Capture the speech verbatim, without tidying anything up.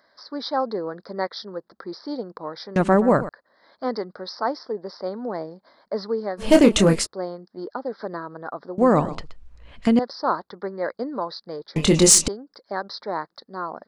we shall do in connection with the preceding portion of our work, and in precisely the same way as we have hitherto explained the other phenomena of the world, and have sought to bring their inmost nature to distinct abstract knowledge.